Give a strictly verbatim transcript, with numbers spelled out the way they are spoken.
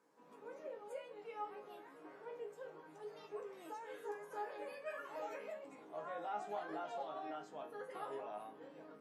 Okay, last one, last one, last one.